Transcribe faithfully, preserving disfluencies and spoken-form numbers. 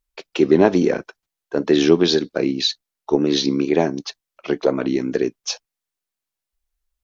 que ben aviat tant els joves del país com els immigrants reclamarien drets.